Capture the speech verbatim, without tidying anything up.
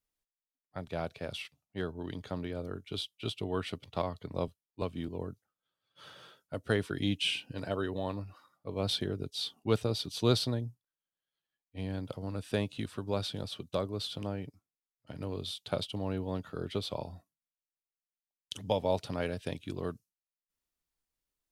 on Godcast here, where we can come together just, just to worship and talk and love, love you, Lord. I pray for each and every one of us here that's with us, that's listening. And I want to thank you for blessing us with Douglas tonight. I know his testimony will encourage us all. Above all, tonight, I thank you, Lord,